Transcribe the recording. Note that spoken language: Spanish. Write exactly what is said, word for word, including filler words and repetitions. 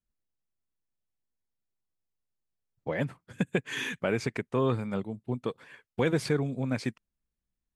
Bueno, parece que todos en algún punto puede ser un- una situación